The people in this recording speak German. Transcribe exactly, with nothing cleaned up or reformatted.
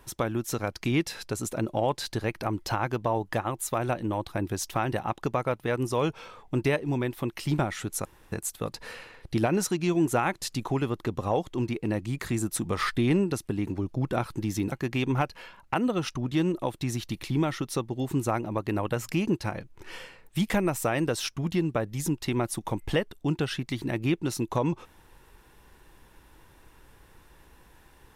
Was bei Lützerath geht, das ist ein Ort direkt am Tagebau Garzweiler in Nordrhein-Westfalen, der abgebaggert werden soll und der im Moment von Klimaschützern besetzt wird. Die Landesregierung sagt, die Kohle wird gebraucht, um die Energiekrise zu überstehen. Das belegen wohl Gutachten, die sie nachgegeben hat. Andere Studien, auf die sich die Klimaschützer berufen, sagen aber genau das Gegenteil. Wie kann das sein, dass Studien bei diesem Thema zu komplett unterschiedlichen Ergebnissen kommen?